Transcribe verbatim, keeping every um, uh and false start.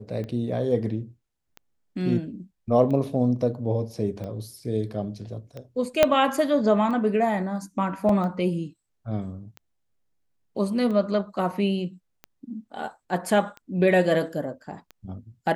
होता है कि आई एग्री कि हम्म। नॉर्मल फोन तक बहुत सही था, उससे काम चल जाता है। उसके बाद से जो जमाना बिगड़ा है ना, स्मार्टफोन आते ही हाँ। उसने मतलब काफी अ- अच्छा बेड़ा गर्क कर रखा है हाँ। हर